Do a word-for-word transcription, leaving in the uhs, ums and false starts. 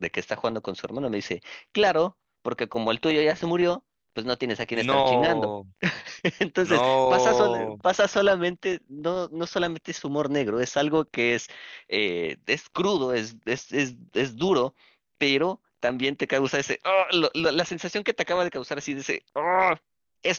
de que está jugando con su hermano, me dice, claro, porque como el tuyo ya se murió, pues no tienes a quién estar chingando. No, Entonces, pasa, sol- no. pasa solamente, no, no solamente es humor negro, es algo que es, eh, es crudo, es, es, es, es duro, pero también te causa ese, "Ah", lo- lo- la sensación que te acaba de causar así de ese, "Ah", eso